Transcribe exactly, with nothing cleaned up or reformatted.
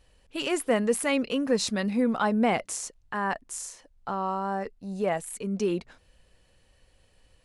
He is then the same Englishman whom I met at... Ah, uh, yes, indeed.